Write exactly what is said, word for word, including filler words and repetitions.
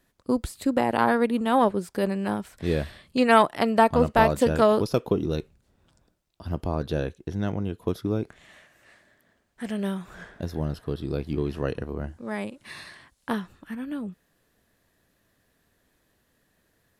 oops, too bad. I already know I was good enough. Yeah. You know, and that goes back to go. What's that quote you like? Unapologetic. Isn't that one of your quotes you like? I don't know. That's one of those quotes you like. You always write everywhere. Right. Oh, I don't know.